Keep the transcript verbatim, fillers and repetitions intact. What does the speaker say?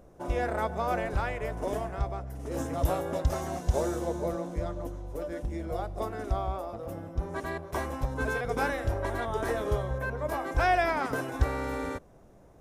Tierra para el aire coronaba, ese abajo tenía un polvo colombiano, fue de kilo a tonelada. ¿Se le compare? No, no,